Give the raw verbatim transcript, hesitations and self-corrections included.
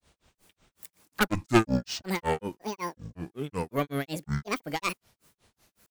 Somehow, you know, you know, Roman Reigns, I forgot.